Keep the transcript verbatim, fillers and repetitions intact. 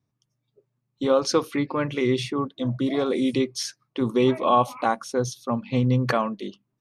He also frequently issued imperial edicts to waive off taxes from Haining County.